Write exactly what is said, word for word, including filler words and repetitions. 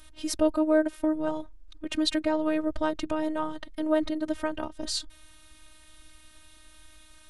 He spoke a word of farewell, which Mister Galloway replied to by a nod, and went into the front office.